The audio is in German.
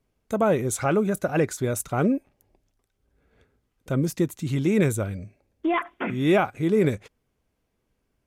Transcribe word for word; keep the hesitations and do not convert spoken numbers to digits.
dabei ist. Hallo, hier ist der Alex. Wer ist dran? Da müsste jetzt die Helene sein. Ja. Ja, Helene.